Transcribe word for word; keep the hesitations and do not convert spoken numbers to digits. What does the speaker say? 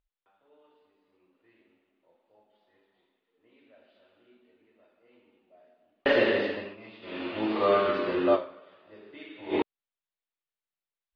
Cause is in vain of hope safety, neither shall he deliver any by it. Who God is the Lord. The people